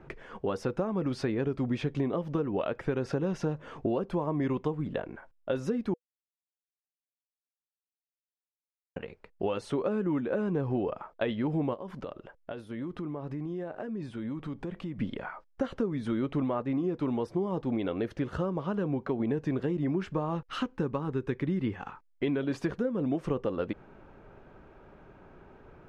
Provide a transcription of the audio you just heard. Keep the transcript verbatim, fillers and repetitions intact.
وستعمل السيارة بشكل أفضل وأكثر سلاسة وتعمر طويلا. الزيت. والسؤال الآن هو: أيهما أفضل، الزيوت المعدنية أم الزيوت التركيبية؟ تحتوي الزيوت المعدنية المصنوعة من النفط الخام على مكونات غير مشبعة حتى بعد تكريرها. إن الاستخدام المفرط الذي